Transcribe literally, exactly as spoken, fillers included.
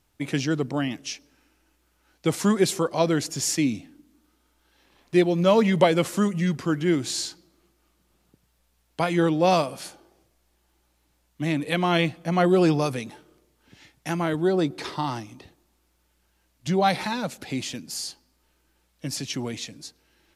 because you're the branch. The fruit is for others to see. They will know you by the fruit you produce, by your love. Man, am I, am I really loving? Am I really kind? Do I have patience in situations?